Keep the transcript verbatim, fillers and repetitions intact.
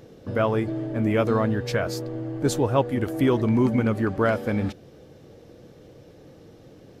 belly, and the other on your chest. This will help you to feel the movement of your breath and enjoy